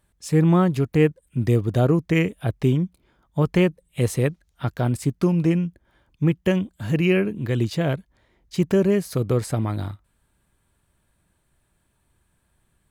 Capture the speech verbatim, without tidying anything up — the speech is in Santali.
ᱥᱮᱨᱢᱟ ᱡᱚᱴᱮᱫ ᱫᱮᱵᱫᱟᱨᱩ ᱛᱮ ᱟᱹᱛᱤᱧ ᱚᱛᱮᱛ ᱮᱥᱮᱫ ᱟᱠᱟᱱ ᱥᱤᱛᱩᱝ ᱫᱤᱱ ᱢᱤᱫᱴᱟᱝ ᱦᱟᱹᱨᱭᱟᱹᱲ ᱜᱟᱞᱤᱪᱟᱨ ᱪᱤᱛᱟᱹᱨ ᱮ ᱥᱚᱫᱚᱨ ᱥᱟᱢᱟᱝᱟ ᱾